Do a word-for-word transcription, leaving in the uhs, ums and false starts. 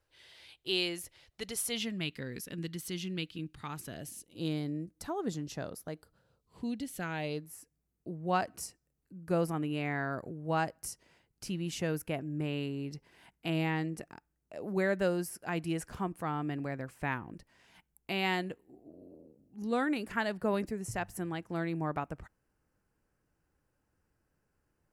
is the decision makers and the decision-making process in television shows. Like, who decides what goes on the air, what T V shows get made, and where those ideas come from and where they're found. And learning, kind of going through the steps and like learning more about the